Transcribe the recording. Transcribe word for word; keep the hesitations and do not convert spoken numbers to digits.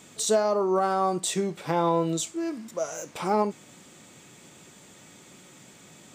It's out around two pounds, pound